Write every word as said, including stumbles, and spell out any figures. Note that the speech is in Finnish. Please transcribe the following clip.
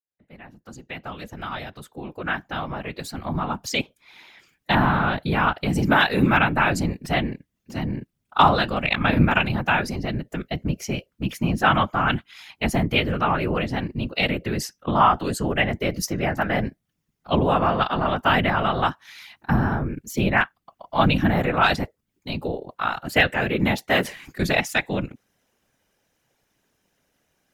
pidän tosi petollisena ajatuskulkuna, että oma yritys on oma lapsi. Ää, ja, ja siis mä ymmärrän täysin sen, sen allegorian, mä ymmärrän ihan täysin sen, että, että miksi, miksi niin sanotaan, ja sen tietyllä tavalla juuri sen niin kuin erityislaatuisuuden, ja tietysti vielä tälleen luovalla alalla, taidealalla, ää, siinä on ihan erilaiset niin kuin, selkäydinnesteet kyseessä kuin